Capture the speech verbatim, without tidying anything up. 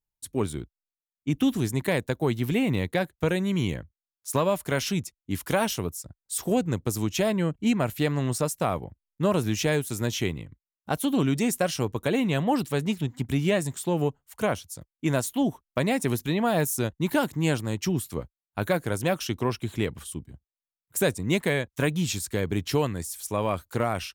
используют. И тут возникает такое явление, как паронимия. Слова «вкрошить» и «вкрашиваться» сходны по звучанию и морфемному составу, но различаются значением. Отсюда у людей старшего поколения может возникнуть неприязнь к слову «вкрашиться». И на слух понятие воспринимается не как нежное чувство, а как размягшие крошки хлеба в супе. Кстати, некая трагическая обреченность в словах «краш»